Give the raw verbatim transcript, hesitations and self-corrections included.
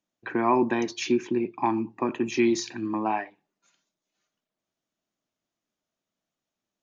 Creole based chiefly on Portuguese and Malay.